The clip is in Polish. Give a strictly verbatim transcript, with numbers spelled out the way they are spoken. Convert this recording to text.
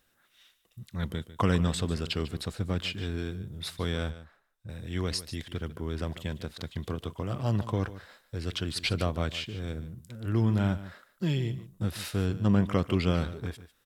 jakby kolejne osoby zaczęły wycofywać swoje U S T, które były zamknięte w takim protokole Anchor, zaczęli sprzedawać Lunę, no i w nomenklaturze